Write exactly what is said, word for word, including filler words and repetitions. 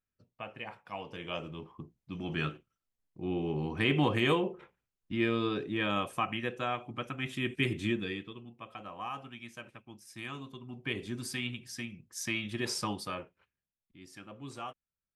patriarcal, tá ligado? Do, do momento. O rei morreu e, o- e a família tá completamente perdida aí. Todo mundo pra cada lado, ninguém sabe o que tá acontecendo, todo mundo perdido sem, sem, sem direção, sabe? E sendo abusado.